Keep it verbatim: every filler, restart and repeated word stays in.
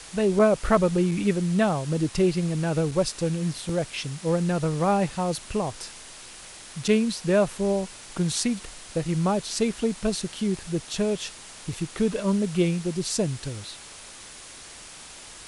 They were probably even now meditating another Western insurrection or another Rye House plot. James therefore conceived that he might safely persecute the Church if he could only gain the dissenters.